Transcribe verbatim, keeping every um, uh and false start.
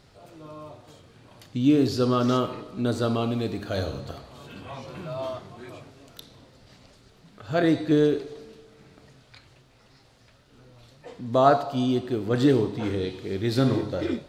ये ज़माना न ज़माने ने दिखाया होता। हर एक बात की एक वजह होती है, एक रीज़न होता है।